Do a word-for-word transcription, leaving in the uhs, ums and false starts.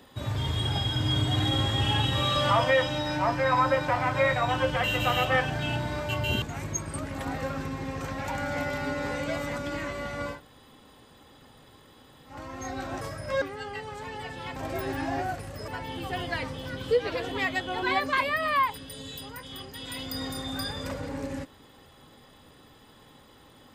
আমাদের টাকা দেন, আমাদের চারশো টাকা দেন।